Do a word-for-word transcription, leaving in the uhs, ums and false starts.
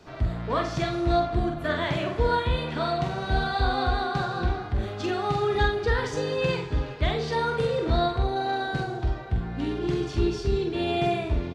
我想我不再回头，就让这心燃烧的梦一起熄灭。